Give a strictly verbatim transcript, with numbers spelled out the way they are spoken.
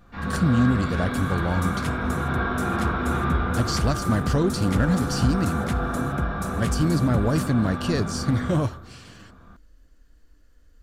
a community that I can belong to. I just left my pro team. I don't have a team anymore. My team is my wife and my kids.